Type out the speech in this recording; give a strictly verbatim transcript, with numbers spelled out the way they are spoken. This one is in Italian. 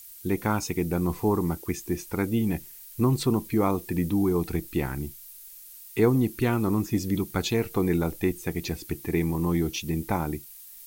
Le case che danno forma a queste stradine non sono più alte di due o tre piani, e ogni piano non si sviluppa certo nell'altezza che ci aspetteremmo noi occidentali,